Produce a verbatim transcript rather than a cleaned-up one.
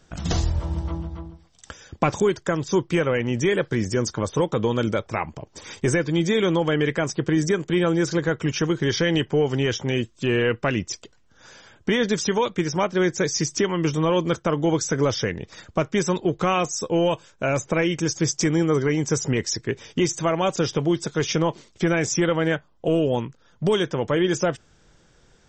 Подходит к концу первая неделя президентского срока Дональда Трампа. И за эту неделю новый американский президент принял несколько ключевых решений по внешней э, политике. Прежде всего, пересматривается система международных торговых соглашений. Подписан указ о э, строительстве стены над границей с Мексикой. Есть информация, что будет сокращено финансирование ООН. Более того, появились сообщения